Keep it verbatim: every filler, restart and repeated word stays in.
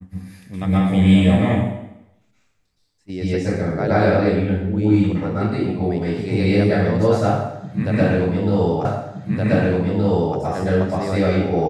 una comida, ¿no? Sí, exacto. Acá es muy importante y como me dijiste que ir a Mendoza, te recomiendo, te recomiendo hacer un paseo ahí por